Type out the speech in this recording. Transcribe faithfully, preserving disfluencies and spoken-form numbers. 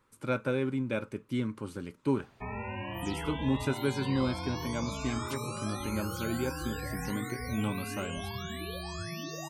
trata de brindarte tiempos de lectura. ¿Listo? Muchas veces no es que no tengamos tiempo o que no tengamos la habilidad, sino que simplemente no nos sabemos